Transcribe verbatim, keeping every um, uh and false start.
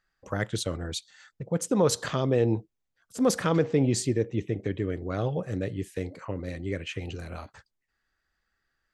practice owners, like what's the most common, what's the most common thing you see that you think they're doing well and that you think, oh man, you got to change that up?